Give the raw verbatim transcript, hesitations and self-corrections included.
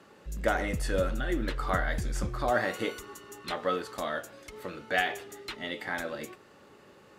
got into, not even a car accident, some car had hit my brother's car from the back, and it kind of like